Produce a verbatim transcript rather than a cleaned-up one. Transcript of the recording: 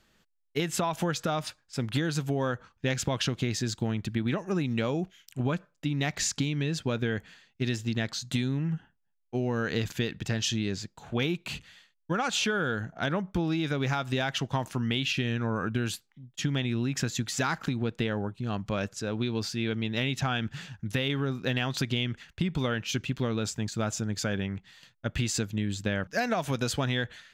id Software stuff, some Gears of War. The Xbox Showcase is going to be, we don't really know what the next game is, whether it is the next Doom or if it potentially is Quake. We're not sure. I don't believe that we have the actual confirmation, or there's too many leaks as to exactly what they are working on, but uh, we will see. I mean, anytime they announce a game, people are interested, people are listening. So that's an exciting a piece of news there. End off with this one here.